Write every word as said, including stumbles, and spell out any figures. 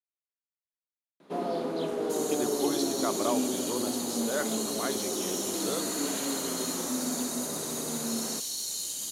Que depois que Cabral pisou nessas terras há mais de quinhentos anos,